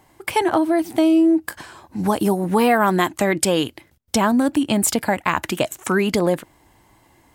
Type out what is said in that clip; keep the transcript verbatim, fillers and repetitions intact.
You can overthink what you'll wear on that third date. Download the Instacart app to get free delivery.